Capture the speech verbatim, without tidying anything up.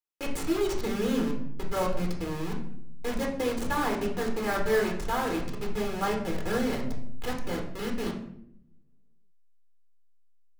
It seems to me, the girl continued, as if they sigh because they are very sorry to begin life in earnest, just as easy.